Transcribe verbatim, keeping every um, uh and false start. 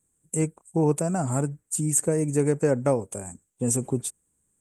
एक वो होता है ना, हर चीज का एक जगह पे अड्डा होता है, जैसे कुछ